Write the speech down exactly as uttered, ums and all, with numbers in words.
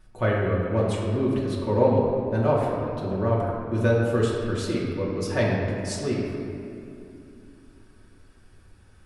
Kwairyō at once removed his koromo and offered it to the robber, who then first perceived what was hanging to the sleeve.